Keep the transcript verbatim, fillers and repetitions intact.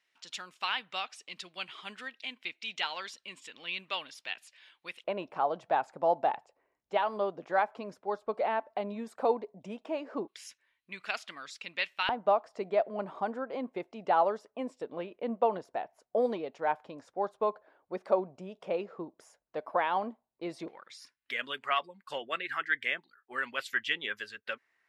to turn five bucks into one hundred fifty dollars instantly in bonus bets with any college basketball bet. Download the DraftKings Sportsbook app and use code D K Hoops. New customers can bet five bucks to get one hundred fifty dollars instantly in bonus bets. Only at DraftKings Sportsbook with code D K Hoops. The crown is yours. Gambling problem? Call one eight hundred gambler or in West Virginia visit the